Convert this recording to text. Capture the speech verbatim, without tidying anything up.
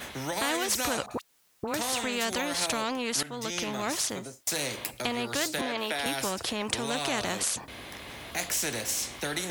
I was put forward three other strong, useful-looking horses, and a good many people came to look at us. Exodus thirty-nine.